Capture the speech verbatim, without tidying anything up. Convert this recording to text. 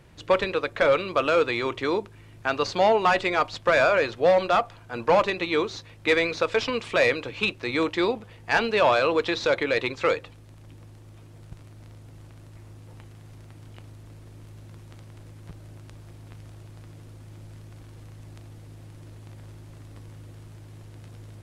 It's put into the cone below the U-tube, and the small lighting up sprayer is warmed up and brought into use, giving sufficient flame to heat the U-tube and the oil which is circulating through it.